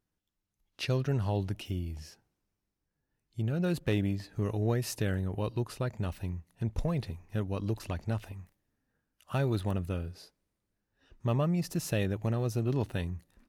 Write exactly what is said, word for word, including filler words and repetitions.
Children hold the keys. You know those babies who are always staring at what looks like nothing and pointing at what looks like nothing? I was one of those. My mum used to say that when I was a little thing,